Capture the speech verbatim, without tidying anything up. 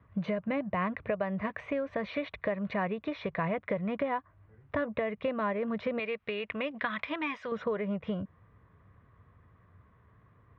जब मैं बैंक प्रबंधक से उस अशिष्ट कर्मचारी की शिकायत करने गया, तब डर के मारे मुझे मेरे पेट में गांठें महसूस हो रही थीं।